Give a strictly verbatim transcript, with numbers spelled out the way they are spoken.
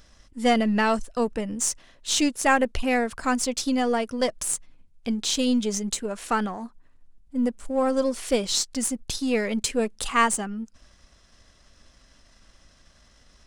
Then a mouth opens, shoots out a pair of concertina-like lips, and changes into a funnel, and the poor little fish disappear into a chasm.